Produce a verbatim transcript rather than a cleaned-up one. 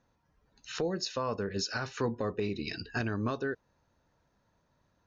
Ford's father is Afro-Barbadian and her mother